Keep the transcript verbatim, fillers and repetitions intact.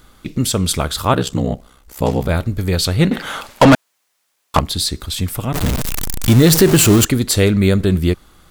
dem som en slags rettesnor for, hvor verden bevæger sig hen, og man kan fremtidssikre sin forretning. I næste episode skal vi tale mere om den virkelighed,